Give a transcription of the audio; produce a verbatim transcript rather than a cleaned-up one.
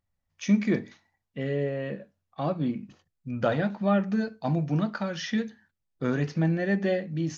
Çünkü eee, abi dayak vardı ama buna karşı öğretmenlere de bir